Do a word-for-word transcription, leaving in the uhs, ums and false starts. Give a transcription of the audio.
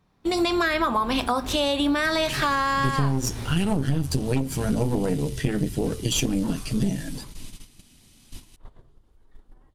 หนึ่งได้ไหมหมอมองไม่เห็นโอเคดีมากเลยค่ะ Because I don't have to wait for an overlay to appear before issuing my command.